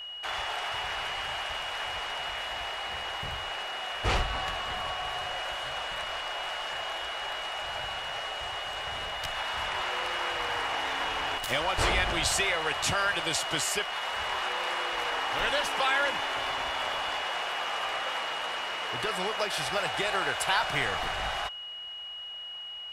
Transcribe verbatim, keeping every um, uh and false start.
And once again, we see a return to the specific. Look at this, Byron. It doesn't look like she's going to get her to tap here.